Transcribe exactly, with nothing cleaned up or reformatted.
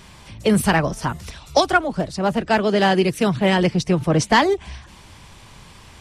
en Zaragoza. Otra mujer se va a hacer cargo de la Dirección General de Gestión Forestal.